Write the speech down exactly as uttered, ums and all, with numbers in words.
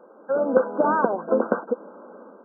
in the sky.